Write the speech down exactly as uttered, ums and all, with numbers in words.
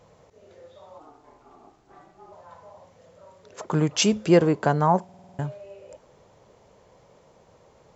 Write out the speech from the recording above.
включи первый канал тнт